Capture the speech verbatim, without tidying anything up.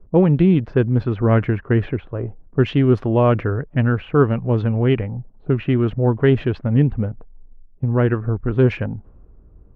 "Oh, indeed," said Missus Rogers graciously, for she was the lodger, and her servant was in waiting, so she was more gracious than intimate, in right of her position.